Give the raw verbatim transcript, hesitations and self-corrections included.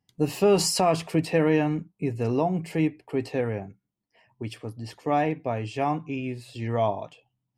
The first such criterion is the long trip criterion, which was described by Jean-Yves Girard.